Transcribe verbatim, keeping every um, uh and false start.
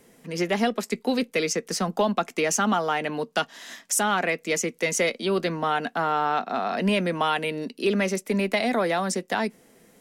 Niin sitä helposti kuvittelisi, että se on kompakti ja samanlainen, mutta saaret ja sitten se Juutinmaan ää, ää, niemimaa, niin ilmeisesti niitä eroja on sitten aika